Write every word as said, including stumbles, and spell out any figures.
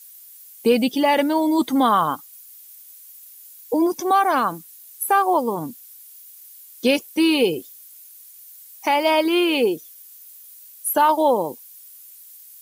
Dediklərimi unutma. Unutmaram. Sağ olun. Getdik. Hələlik. Sağ ol.